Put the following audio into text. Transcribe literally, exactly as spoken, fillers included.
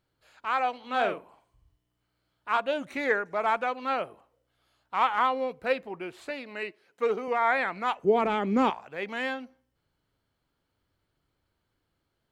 I don't know. I do care, but I don't know. I, I want people to see me for who I am, not what I'm not. Amen?